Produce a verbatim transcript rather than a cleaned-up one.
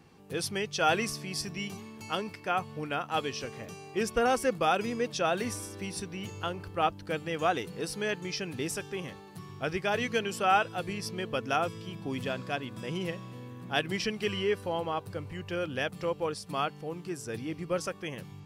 इसमें चालीस फीसदी अंक का होना आवश्यक है। इस तरह से बारहवीं में चालीस फीसदी अंक प्राप्त करने वाले इसमें एडमिशन ले सकते हैं। अधिकारियों के अनुसार अभी इसमें बदलाव की कोई जानकारी नहीं है। एडमिशन के लिए फॉर्म आप कंप्यूटर, लैपटॉप और स्मार्टफोन के जरिए भी भर सकते हैं।